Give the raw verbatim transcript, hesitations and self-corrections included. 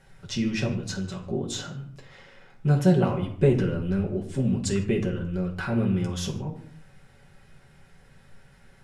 记录下我们的成长过程。那在老一辈的人呢，我父母这一辈的人呢，他们没有什么